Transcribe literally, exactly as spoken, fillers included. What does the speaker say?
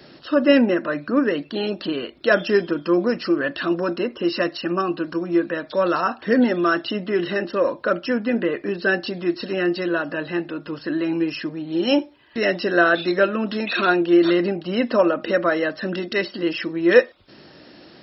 초대매바 교회 겐케 짭주도 도구 주에 정보대 대샤 지망도 도유배 거라 되면마 지들 현소 갑주된배 의자 지들 트리안젤라달 현도 도슬랭미슈위 트리안젤라 디가 롱딩 칸게 레림디 톨라 페바야 참지 테스트레 슈위에